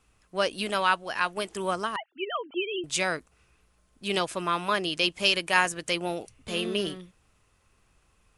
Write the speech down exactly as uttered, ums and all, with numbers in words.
What, you know, I, w- I went through a lot. You know, getting jerk, you know, for my money. They pay the guys, but they won't pay me. Mm.